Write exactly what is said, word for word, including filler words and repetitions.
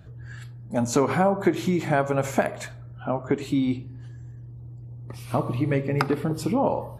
And so how could he have an effect? How could he, how could he make any difference at all?